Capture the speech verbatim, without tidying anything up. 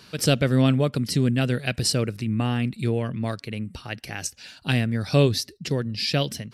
What's up, everyone? Welcome to another episode of the Mind Your Marketing podcast. I am your host, Jordan Shelton.